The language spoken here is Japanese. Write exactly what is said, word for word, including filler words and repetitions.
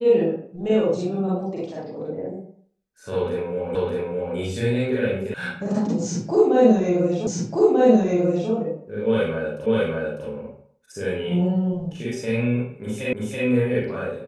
る目を自分が持ってきたってことだよね。そうでもそうでもにじゅうねんぐらい見てえ、だってすっごい前の映画でしょすっごい前の映画でしょあれ。すごい前だとごい前だと思う。普通うに、ーん。きゅうせんにせんにせんねんより前だよ。